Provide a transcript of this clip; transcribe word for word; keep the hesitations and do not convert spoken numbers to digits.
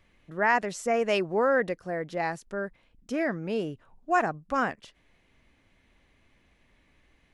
I'd rather say they were, declared Jasper. Dear me, what a bunch!